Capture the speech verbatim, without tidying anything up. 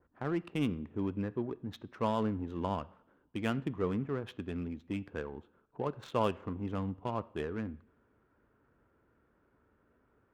Harry King, who had never witnessed a trial in his life, began to grow interested in these details, quite aside from his own part therein.